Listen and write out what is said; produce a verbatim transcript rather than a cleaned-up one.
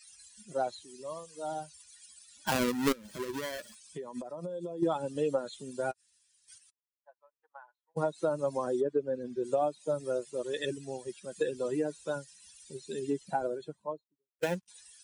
رسولان و ائمه، یا پیامبران الهی یا ائمه معصومین، در کسانی که معصوم هستن و مؤید من عند الله هستن و دارای علم و حکمت الهی هستن، یک پرورش خاصی دارن.